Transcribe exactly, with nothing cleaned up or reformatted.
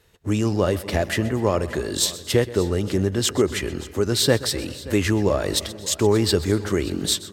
Real-life captioned eroticas. Check the link in the description for the sexy, visualized stories of your dreams.